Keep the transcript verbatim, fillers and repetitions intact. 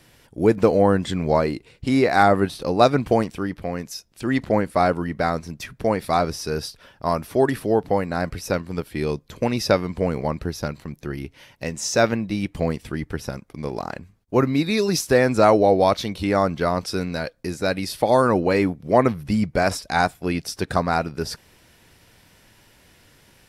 with the orange and white. He averaged eleven point three points, three point five rebounds, and two point five assists on forty-four point nine percent from the field, twenty-seven point one percent from three, and seventy point three percent from the line. What immediately stands out while watching Keon Johnson that is that he's far and away one of the best athletes to come out of this